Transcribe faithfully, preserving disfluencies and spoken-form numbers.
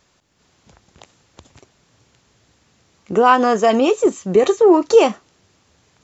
главное за месяц в сберзвуке